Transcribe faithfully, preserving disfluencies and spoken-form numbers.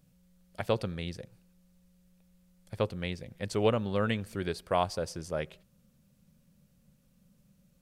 I felt amazing. I felt amazing. And so what I'm learning through this process is like,